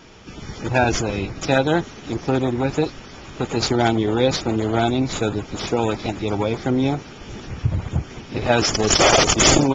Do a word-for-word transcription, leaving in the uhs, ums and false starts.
It has a tether included with it. Put this around your wrist when you're running so that the stroller can't get away from you. It has this